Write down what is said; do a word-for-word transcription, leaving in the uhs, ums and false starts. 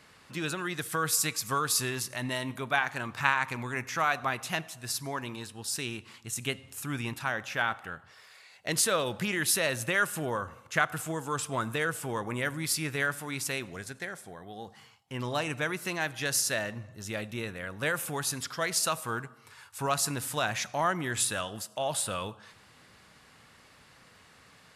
do is I'm going to read the first six verses and then go back and unpack, and we're going to try, my attempt this morning is, we'll see, is to get through the entire chapter. And so Peter says, therefore, chapter four, verse one, therefore, whenever you see a therefore, you say, what is it there for? Well, in light of everything I've just said is the idea there. Therefore, since Christ suffered for us in the flesh, arm yourselves also